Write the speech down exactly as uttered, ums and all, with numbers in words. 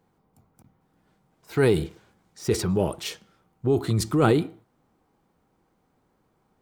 Three. Sit and watch. Walking's great.